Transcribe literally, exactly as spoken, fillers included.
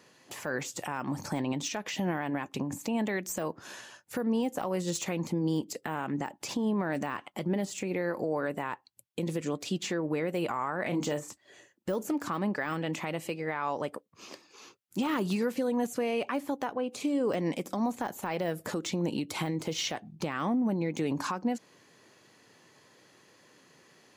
first um, with planning instruction or unwrapping standards. So for me, it's always just trying to meet um, that team or that administrator or that individual teacher where they are and just build some common ground and try to figure out like, yeah, you're feeling this way. I felt that way too. And it's almost that side of coaching that you tend to shut down when you're doing cognitive.